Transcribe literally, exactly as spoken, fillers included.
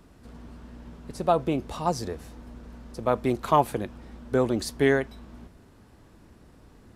It's about being positive. It's about being confident, building spirit,